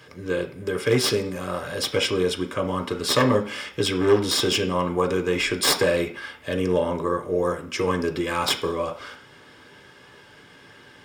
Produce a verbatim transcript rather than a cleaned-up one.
that they're facing, uh, especially as we come on to the summer, is a real decision on whether they should stay any longer or join the diaspora.